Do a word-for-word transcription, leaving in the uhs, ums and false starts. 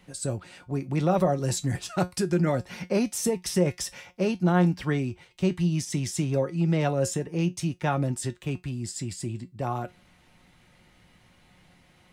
So we, we love our listeners up to the north. eight six six, eight nine three, K P E C C or email us at atcomments at k p e c c dot